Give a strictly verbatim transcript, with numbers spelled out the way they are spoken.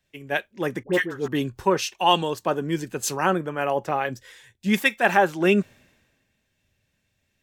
that like the characters are being pushed almost by the music that's surrounding them at all times. Do you think that has linked